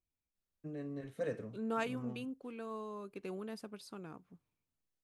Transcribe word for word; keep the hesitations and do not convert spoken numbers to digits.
en el féretro. No hay un No, vínculo que te una a esa persona, po.